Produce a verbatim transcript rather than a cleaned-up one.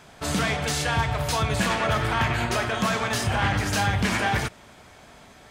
Straight to shack, I find me someone I pack, like the light when it's dark, it's dark, it's dark.